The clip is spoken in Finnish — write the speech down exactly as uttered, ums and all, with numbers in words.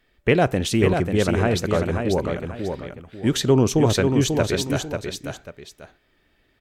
Peläten Siihulkin vievän häistä kaiken huomion. Yksi Lunun sulhasen ystävistä